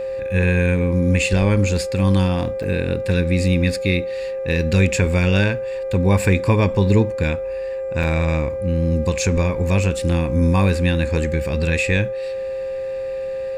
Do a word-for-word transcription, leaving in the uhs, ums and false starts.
Myślałem, że strona telewizji niemieckiej Deutsche Welle to była fejkowa podróbka, bo trzeba uważać na małe zmiany choćby w adresie.